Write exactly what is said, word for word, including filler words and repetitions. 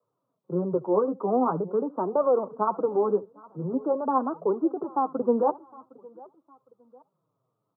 ரெண்டு கோழிக்கும் அடிக்கடி சண்டை வரும் சாப்பிடும் போது. இன்னைக்கு என்னடானா கொஞ்சிக்கிட்டு சாப்பிடுதுங்க.